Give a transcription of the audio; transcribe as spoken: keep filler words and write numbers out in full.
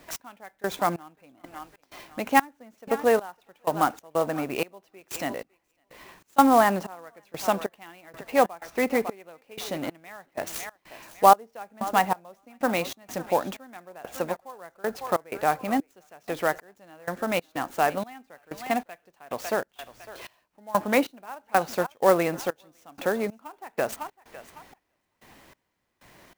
contractors from non-payment. Mechanics liens typically last for twelve months, although they may be able to be extended. Some of the land and title records for Sumter County are at the P O Box three three three location in Americus. While these documents might have most of the information, it's important to remember that civil court records, probate documents, assessor's records, and other information outside the lands records can affect a title search. For more information about a title search or lien search in Sumter, you can contact us.